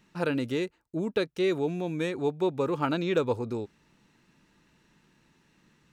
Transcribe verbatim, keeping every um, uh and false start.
ಉದಾಹರಣೆಗೆ, ಊಟಕ್ಕೆ ಒಮ್ಮೊಮ್ಮೆ ಒಬ್ಬೊಬ್ಬರು ಹಣ ನೀಡಬಹುದು.